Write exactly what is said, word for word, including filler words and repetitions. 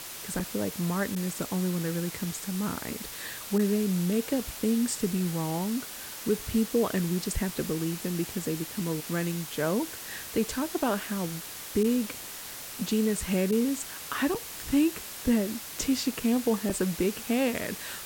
because I feel like Martin is the only one that really comes to mind, where they make up things to be wrong with people and we just have to believe them because they become a running joke. They talk about how big Gina's head is. I don't think that Tisha Campbell has a big head.